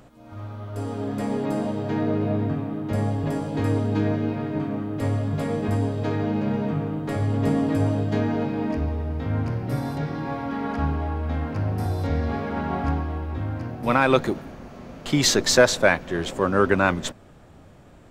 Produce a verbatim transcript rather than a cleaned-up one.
When I look at key success factors for an ergonomics